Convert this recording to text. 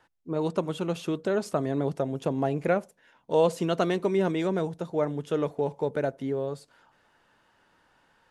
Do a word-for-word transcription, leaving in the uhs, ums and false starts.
Me gustan mucho los shooters, también me gusta mucho Minecraft. O si no, también con mis amigos me gusta jugar mucho los juegos cooperativos.